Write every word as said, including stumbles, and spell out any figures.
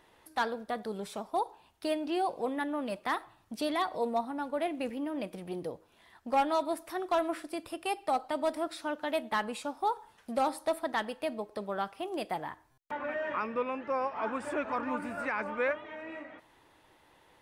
তালুকদার দুলু সহ কেন্দ্রীয় অন্যান্য নেতা, জেলা ও মহানগরের বিভিন্ন নেতৃবৃন্দ গণ অবস্থান কর্মসূচি থেকে তত্ত্বাবধায়ক সরকারের দাবি সহ দশ দফা দাবিতে বক্তব্য রাখেন নেতারা। আন্দোলন তো অবশ্যই কর্মসূচি আসবে।